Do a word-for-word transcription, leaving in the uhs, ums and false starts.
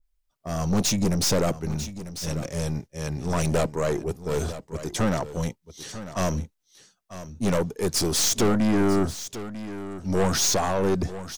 Um, once you get them set up and and, and and lined up right with the with the turnout point, um, um, you know, it's a sturdier, sturdier, more solid